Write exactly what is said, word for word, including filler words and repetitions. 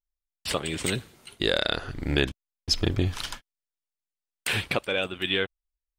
something, isn't it? Yeah, mid maybe. Cut that out of the video.